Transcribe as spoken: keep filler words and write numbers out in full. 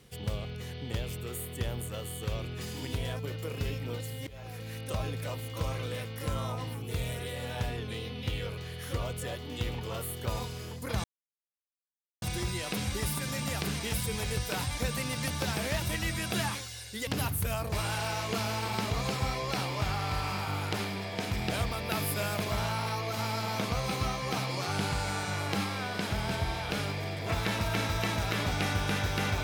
Но между стен зазор, мне бы прыгнуть вверх, только в горле ком, в нереальный мир, хоть одним глазком. Правды нет, истины нет, истина не та, это не беда, это не беда. Я нация орла, ла-ла-ла-ла-ла, эманация орла.